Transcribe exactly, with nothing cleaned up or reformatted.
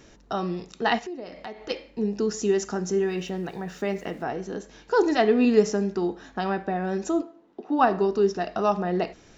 um like I feel that I take into serious consideration like my friends' advices cause these I don't really listen to like my parents so who I go to is like a lot of my lec